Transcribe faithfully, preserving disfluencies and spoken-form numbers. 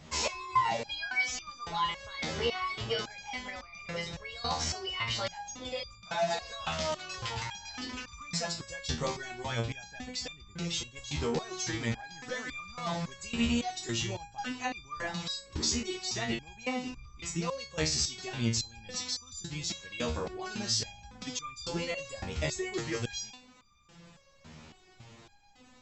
The yogurt machine was a lot of fun. We had yogurt everywhere, and it was real, so we actually got to eat it. Princess Protection Program Royal B F F Extended Edition gives you the royal treatment right in your very own home with D V D extras you won't find anywhere else. See the extended movie ending. It's the only place to see Demi and Selena's exclusive music video for One and the Same. To join Selena and Demi as they reveal their secret.